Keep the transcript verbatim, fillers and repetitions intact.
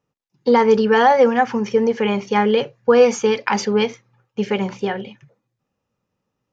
La derivada de una función diferenciable puede ser, a su vez, diferenciable.